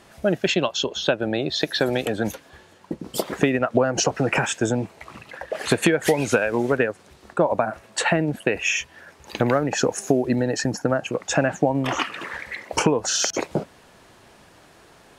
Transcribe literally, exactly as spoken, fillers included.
I'm only fishing like sort of seven metres, six, seven metres, and feeding that worm, stopping the casters, and there's a few F ones there already. I've got about ten fish, and we're only sort of forty minutes into the match. We've got ten F ones plus